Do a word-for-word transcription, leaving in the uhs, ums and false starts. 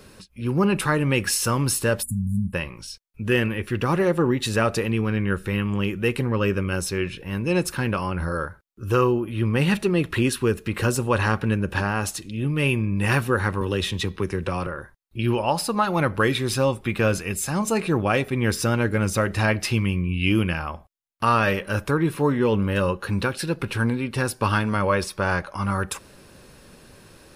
You want to try to make some steps in things. Then, if your daughter ever reaches out to anyone in your family, they can relay the message, and then it's kind of on her. Though you may have to make peace with, because of what happened in the past, you may never have a relationship with your daughter. You also might want to brace yourself because it sounds like your wife and your son are going to start tag teaming you now. I, a thirty-four-year-old male, conducted a paternity test behind my wife's back on our